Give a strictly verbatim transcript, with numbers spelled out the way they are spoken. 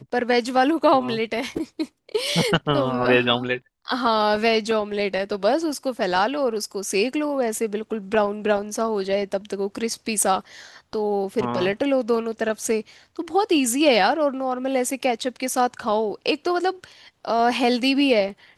पर वेज वालों का हाँ। ऑमलेट है। तो वेज ऑमलेट। हाँ वेज ऑमलेट है, तो बस उसको फैला लो और उसको सेक लो, वैसे बिल्कुल ब्राउन ब्राउन सा हो जाए तब तक वो क्रिस्पी सा। तो फिर हाँ। पलट लो दोनों तरफ से। तो बहुत इजी है यार, और नॉर्मल ऐसे केचप के साथ खाओ, एक तो मतलब हेल्दी भी है,